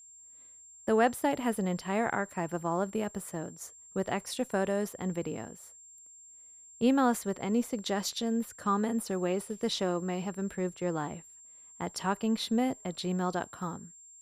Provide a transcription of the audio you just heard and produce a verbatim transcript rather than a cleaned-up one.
The website has an entire archive of all of the episodes, with extra photos and videos. Email us with any suggestions, comments, or ways that the show may have improved your life at talking schmidt at gmail dot com.